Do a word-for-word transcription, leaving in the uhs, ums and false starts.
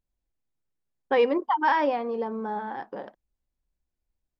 طيب انت بقى يعني لما